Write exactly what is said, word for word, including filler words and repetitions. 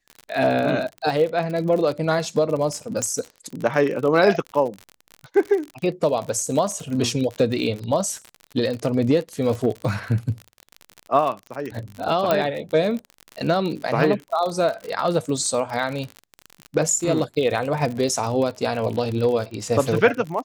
آه هيبقى هناك برضه اكنه عايش بره مصر بس. ده حقيقه. ده من عيله القوم. اكيد طبعا، بس مصر مش المبتدئين، مصر للانترميديات فيما فوق. اه صحيح. اه صحيح. يعني فاهم انها يعني عاوزه عاوزه فلوس الصراحه يعني، بس يلا خير يعني الواحد بيسعى اهوت يعني والله اللي هو يسافر. طب سافرت في مصر؟